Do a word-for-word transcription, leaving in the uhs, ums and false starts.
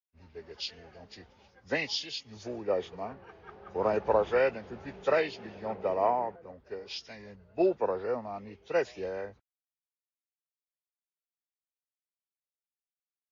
de Gatineau. Donc, vingt-six nouveaux logements pour un projet d'un peu plus de treize millions de dollars. Donc, c'est un beau projet, on en est très fiers.